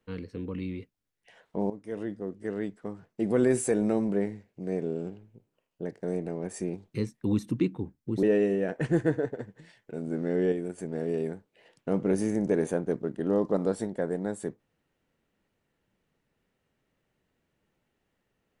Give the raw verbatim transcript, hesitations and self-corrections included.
en Bolivia. Oh, qué rico, qué rico. ¿Y cuál es el nombre de la cadena o así? Es Huistupico. Uy, ya, ya, ya. No, se me había ido, se me había ido. No, pero sí es interesante porque luego cuando hacen cadenas se